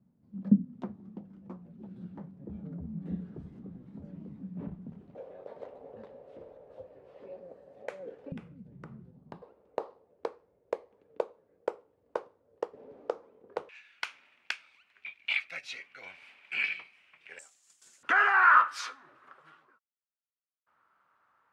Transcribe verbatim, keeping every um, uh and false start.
That's it, go on. Get out. Get out!